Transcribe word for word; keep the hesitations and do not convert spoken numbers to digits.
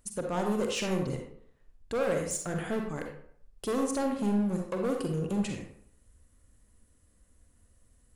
the body that shrined it. Doris, on her part, gazed on him with awakening interest.